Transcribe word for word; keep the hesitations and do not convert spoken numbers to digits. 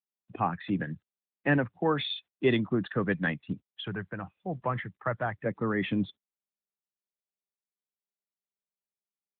pox even. And of course, it includes COVID nineteen. So there've been a whole bunch of PrEP Act declarations